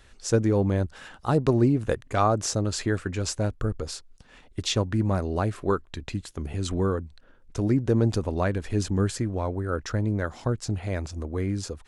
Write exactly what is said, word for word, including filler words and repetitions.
Said the old man, "I believe that God sent us here for just that purpose. It shall be my life work to teach them His word, to lead them into the light of His mercy while we are training their hearts and hands in the ways of